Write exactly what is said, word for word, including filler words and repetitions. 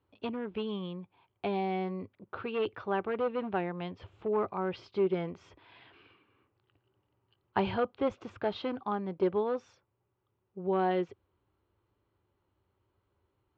intervene and create collaborative environments for our students. I hope this discussion on the D I B Ls was